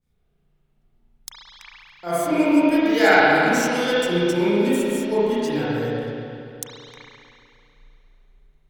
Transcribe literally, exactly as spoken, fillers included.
Afunumu bi di a n'ahosuo yɛ tuntum ne fufuo bi gyina baabi.